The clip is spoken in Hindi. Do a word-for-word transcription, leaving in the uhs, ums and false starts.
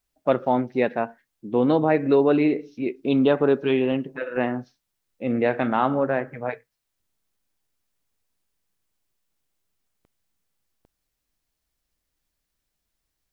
परफॉर्म किया था। दोनों भाई ग्लोबली इंडिया को रिप्रेजेंट कर रहे हैं। इंडिया का नाम हो रहा है कि भाई।